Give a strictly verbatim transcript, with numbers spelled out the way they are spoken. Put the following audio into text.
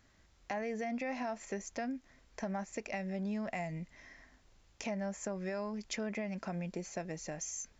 Alexandra Health System, Temasek Avenue and Canossaville Children and Community Services.